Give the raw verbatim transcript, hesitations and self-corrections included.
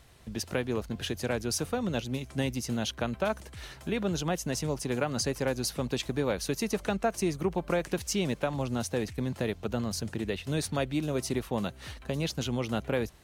Без пробелов напишите Radius эф эм и нажмите, найдите наш контакт, либо нажимайте на символ Telegram на сайте радиус эф эм точка би вай. В соцсети ВКонтакте есть группа проекта в теме, там можно оставить комментарий под анонсом передачи. Ну и с мобильного телефона, конечно же, можно отправить